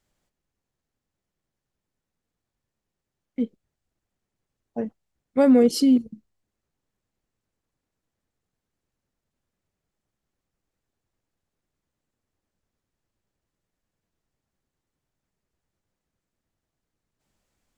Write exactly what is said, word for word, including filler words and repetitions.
Oui. Ouais. Ouais, moi aussi.